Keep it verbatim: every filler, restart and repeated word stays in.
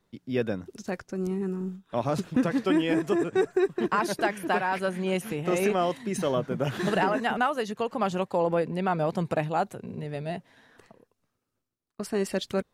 Jeden. Tak to nie, no. Aha, tak to nie. To... Až tak stará zase nie si, hej? To si ma odpísala teda. Dobre, ale na, naozaj, že koľko máš rokov, lebo nemáme o tom prehľad, nevieme. osemdesiatštyri.